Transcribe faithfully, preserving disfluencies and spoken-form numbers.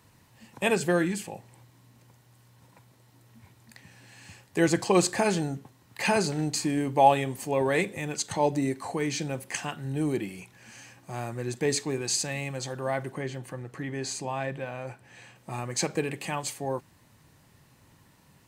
and it's very useful. There's a close cousin, cousin to volume flow rate, and it's called the equation of continuity. Um, it is basically the same as our derived equation from the previous slide, uh, um, except that it accounts for